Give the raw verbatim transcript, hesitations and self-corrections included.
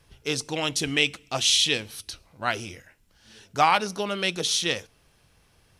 is going to make a shift right here. God is going to make a shift.